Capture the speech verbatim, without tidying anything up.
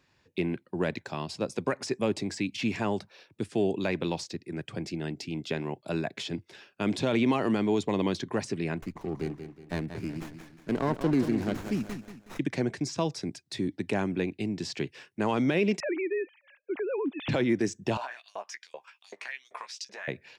in Redcar. So that's the Brexit voting seat she held before Labour lost it in the twenty nineteen general election. Um, Turley, you might remember, was one of the most aggressively anti-Corbyn M Ps. And after losing her seat, she became a consultant to the gambling industry. Now, I mainly tell you this because I want to show you this dire article I came across today